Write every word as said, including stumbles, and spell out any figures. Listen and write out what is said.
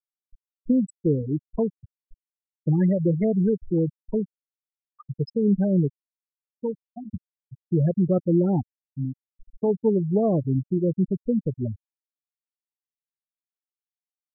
His story is potent. And I had to head her towards potent. At the same time, it's so funny. She hadn't got the laugh. And so full of love, and she wasn't to think of love.